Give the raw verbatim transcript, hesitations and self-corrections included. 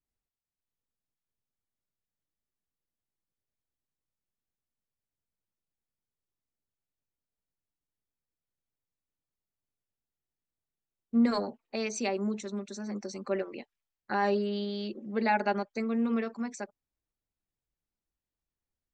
No, eh, sí hay muchos, muchos acentos en Colombia. Hay, la verdad no tengo el número como exacto,